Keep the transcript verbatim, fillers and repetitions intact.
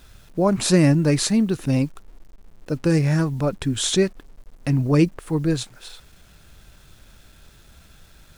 Once in, they seem to think that they have but to sit and wait for business.